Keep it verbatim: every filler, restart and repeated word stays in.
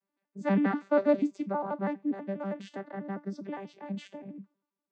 Sein Nachfolger ließ die Bauarbeiten an der neuen Stadtanlage sogleich einstellen.